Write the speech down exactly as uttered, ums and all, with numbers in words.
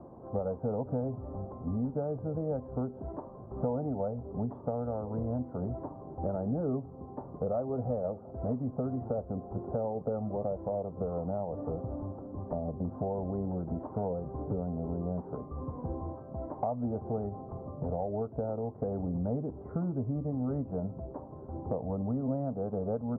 But I said, okay, you guys are the experts. So anyway, we start our re-entry, and I knew that I would have maybe thirty seconds to tell them what I thought of their analysis uh, before we were destroyed during the re-entry. Obviously, it all worked out okay. We made it through the heating region, but when we landed at Edwards